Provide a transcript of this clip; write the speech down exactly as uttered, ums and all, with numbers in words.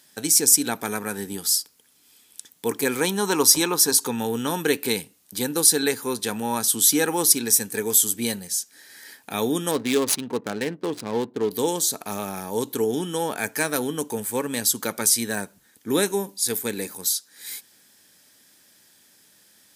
Dice así la palabra de Dios. Porque el reino de los cielos es como un hombre que, yéndose lejos, llamó a sus siervos y les entregó sus bienes. A uno dio cinco talentos, a otro dos, a otro uno, a cada uno conforme a su capacidad. Luego se fue lejos.